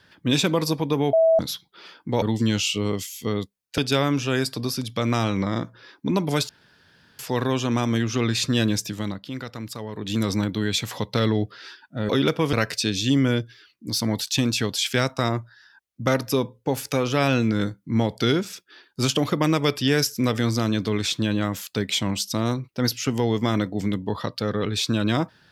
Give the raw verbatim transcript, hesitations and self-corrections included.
Mnie się bardzo podobał pomysł, bo również w... wiedziałem, że jest to dosyć banalne, no bo właściwie w horrorze mamy już oleśnienie Stephena Kinga, tam cała rodzina znajduje się w hotelu, o ile powiem w trakcie zimy, no są odcięci od świata, bardzo powtarzalny motyw, zresztą chyba nawet jest nawiązanie do leśnienia w tej książce, tam jest przywoływany główny bohater leśnienia.